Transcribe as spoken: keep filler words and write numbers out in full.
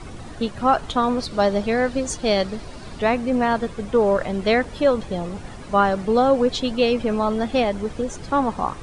He caught Thomas by the hair of his head, dragged him out at the door, and there killed him by a blow which he gave him on the head with his tomahawk.